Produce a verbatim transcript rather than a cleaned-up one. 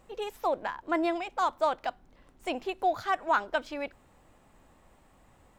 ที่สุดอะมันยังไม่ตอบโจทย์กับสิ่งที่กูคาดหวังกับชีวิต